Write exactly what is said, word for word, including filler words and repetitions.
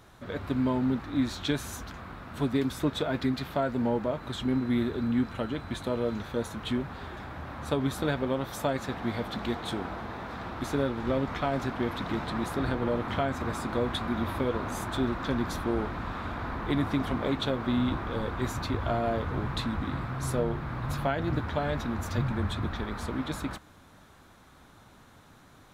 At the moment is just for them still to identify the mobile, because remember we're a new project, we started on the first of June, so we still have a lot of sites that we have to get to. We still have a lot of clients that we have to get to. We still have a lot of clients that has to go to the referrals, to the clinics for anything from H I V, uh, S T I or T B. So it's finding the clients and it's taking them to the clinic. So we just